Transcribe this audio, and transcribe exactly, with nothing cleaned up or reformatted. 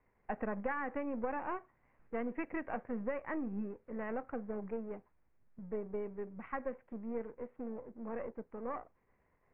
اترجعها تاني بورقه. يعني فكره اصل ازاي انهي العلاقه الزوجيه بحدث كبير اسمه ورقه الطلاق،